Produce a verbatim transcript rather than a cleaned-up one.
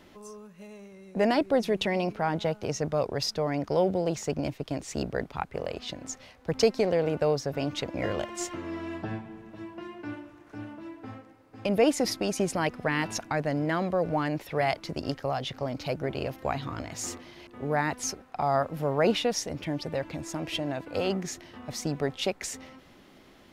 The Nightbirds Returning project is about restoring globally significant seabird populations, particularly those of ancient murrelets. Invasive species like rats are the number one threat to the ecological integrity of Guayhanes. Rats are voracious in terms of their consumption of eggs, of seabird chicks.